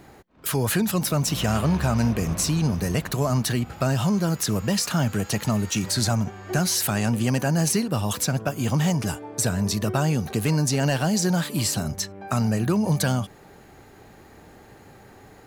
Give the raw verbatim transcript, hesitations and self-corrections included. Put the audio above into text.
Vor fünfundzwanzig Jahren kamen Benzin- und Elektroantrieb bei Honda zur Best Hybrid Technology zusammen. Das feiern wir mit einer Silberhochzeit bei Ihrem Händler. Seien Sie dabei und gewinnen Sie eine Reise nach Island. Anmeldung unter